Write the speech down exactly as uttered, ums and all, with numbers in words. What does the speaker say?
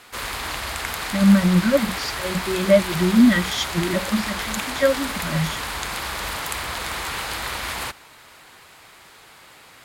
Hermann Gödde a été élève de Linnaeus et lui a consacré plusieurs ouvrages.